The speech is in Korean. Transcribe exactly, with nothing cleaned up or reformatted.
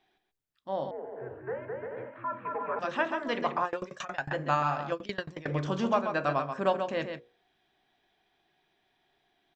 어. 그러니까 사람들이 막, 아, 여기 가면 안 된다. 여기는 되게 뭐 저주받은 데다 막 그렇게